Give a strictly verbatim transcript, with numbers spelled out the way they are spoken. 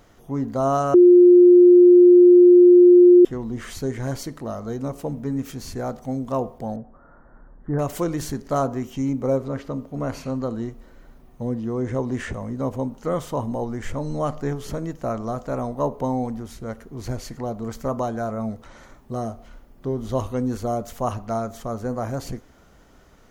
cuidar que o lixo seja reciclado. Aí nós fomos beneficiados com um galpão, que já foi licitado e que em breve nós estamos começando ali, onde hoje é o lixão. E nós vamos transformar o lixão num aterro sanitário. Lá terá um galpão onde os, os recicladores trabalharão lá, todos organizados, fardados, fazendo a reciclagem.